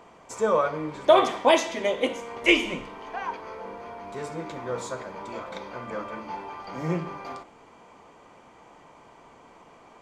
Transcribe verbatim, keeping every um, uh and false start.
Still, I mean... Don't like, question it, it's Disney! Disney can go suck a dick. I'm joking.